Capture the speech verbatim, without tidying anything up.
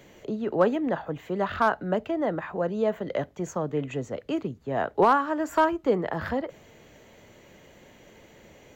ويمنح الفلاحة مكانة محورية في الاقتصاد الجزائري. وعلى صعيد آخر